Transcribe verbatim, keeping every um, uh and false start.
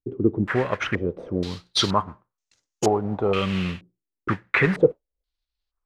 oder Komfortabstriche zu, zu machen. Und ähm, du kennst ja